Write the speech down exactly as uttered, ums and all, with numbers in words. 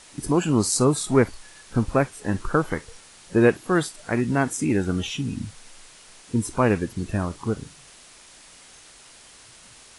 Its motion was so swift, complex, and perfect that at first I did not see it as a machine, in spite of its metallic glitter.